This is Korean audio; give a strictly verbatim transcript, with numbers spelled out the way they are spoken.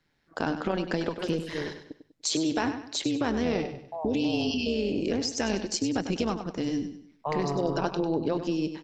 그러니까, 그러니까 이렇게 취미반? 취미반을 어, 어, 우리 헬스장에도 취미반 되게 많거든. 그래서 아, 나도 여기